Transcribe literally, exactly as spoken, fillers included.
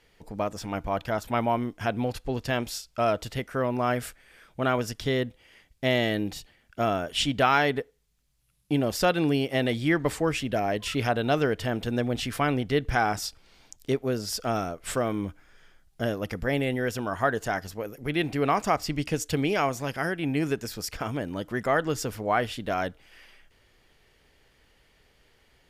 about this in my podcast. My mom had multiple attempts uh, to take her own life when I was a kid, and uh, she died, you know, suddenly. And a year before she died, she had another attempt. And then when she finally did pass, it was uh, from uh, like a brain aneurysm or a heart attack. Is what we didn't do an autopsy because to me, I was like, I already knew that this was coming. Like regardless of why she died.